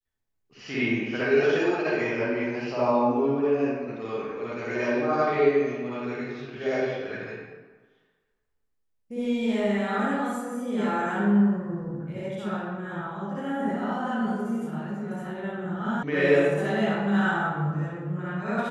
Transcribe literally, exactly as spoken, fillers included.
Sí, salió la segunda, que también estaba muy buena en cuanto, en cuanto a calidad de imagen, en cuanto a efectos especiales y tres D. Sí, eh, ahora no sé si habrán hecho alguna otra de Avatar, no sé si sabes si va a salir alguna más, pero si Mira, sale alguna de una nueva